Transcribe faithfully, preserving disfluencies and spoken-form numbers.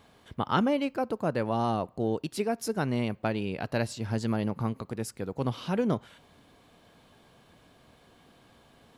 まあ、アメリカとかではこういちがつがねやっぱり新しい始まりの感覚ですけど、この春の